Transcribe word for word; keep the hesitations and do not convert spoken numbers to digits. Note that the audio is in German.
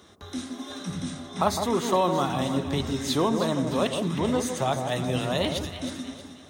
Hast du schon mal eine Petition beim Deutschen Bundestag eingereicht?